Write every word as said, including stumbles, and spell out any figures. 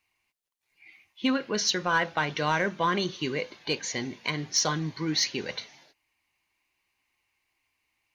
Hewitt was survived by daughter Bonnie Hewitt Dixon and son Bruce Hewitt.